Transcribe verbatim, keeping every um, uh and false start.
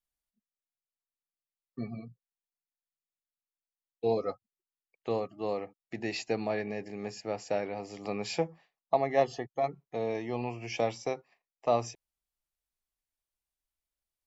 Hı hı. Doğru. Doğru, doğru. Bir de işte marine edilmesi vesaire hazırlanışı. Ama gerçekten e, yolunuz düşerse tavsiye